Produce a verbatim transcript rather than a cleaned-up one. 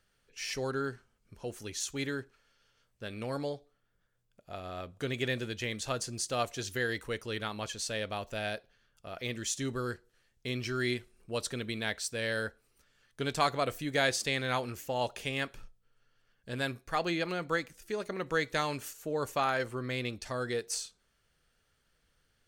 shorter, hopefully sweeter than normal. Uh, going to get into the James Hudson stuff just very quickly. Not much to say about that. Uh, Andrew Stueber, injury. What's going to be next there? Going to talk about a few guys standing out in fall camp. And then probably I'm going to break, feel like I'm going to break down four or five remaining targets